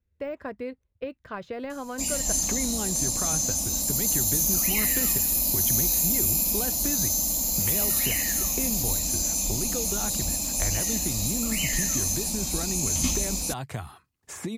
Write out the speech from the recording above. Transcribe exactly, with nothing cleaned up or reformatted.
ते खातीर एक खाशेलें हवन करता. Streamlines your processes to make your business more efficient, which makes you less busy. Mail checks, invoices, legal documents, and everything you need to keep your business running with Stamps dot com. See